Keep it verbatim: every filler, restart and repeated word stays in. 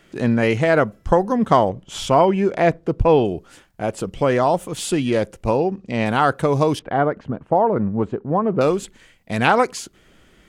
And they had a program called Saw You at the Pole. That's a playoff of See You at the Pole. And our co-host Alex McFarland was at one of those. And Alex,